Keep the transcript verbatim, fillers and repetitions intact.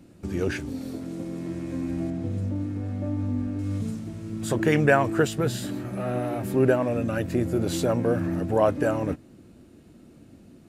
The ocean. So came down Christmas, uh, flew down on the nineteenth of December. I brought down a